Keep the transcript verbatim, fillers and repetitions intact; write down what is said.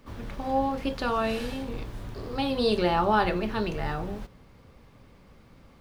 ขอโทษพี่จอยไม่มีอีกแล้วอ่ะเดี๋ยวไม่ทำอีกแล้ว